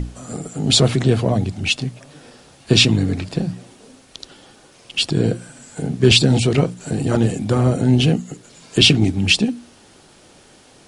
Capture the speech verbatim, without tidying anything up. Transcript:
misafirliğe falan gitmiştik. Eşimle birlikte. İşte beşten sonra, yani daha önce eşim gitmişti.